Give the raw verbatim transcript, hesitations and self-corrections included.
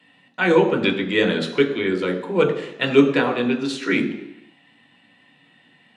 I opened it again as quickly as I could and looked out into the street.